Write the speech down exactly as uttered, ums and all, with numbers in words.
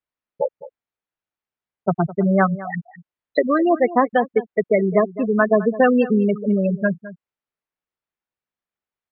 Szczególnie, że każda z tych specjalizacji wymaga zupełnie innych umiejętności.